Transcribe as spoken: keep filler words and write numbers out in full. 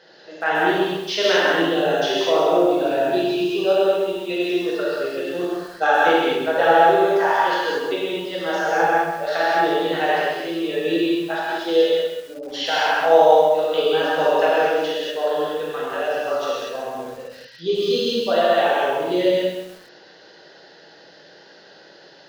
فنی چه معنی دارد، چه کاربردی دارد. یکی اینا رو میتونید بیارید تو متاتاریختون و ببینید و در واقع باید تحقیق کنید. ببینید که مثلا خط ملی حرکتی میاری وقتی که شهرها یا قیمت بالاتر از این چه اتفاقی میفته، پایین‌تر از این چه اتفاقی میفته. یکی باید در واقع